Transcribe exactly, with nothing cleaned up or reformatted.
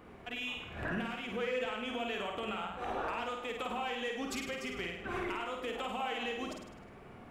নারী হয়ে রানী বলে রটনা, আরো তেতো হয় লেবু চিপে চিপে, আরো তেতো হয় লেবু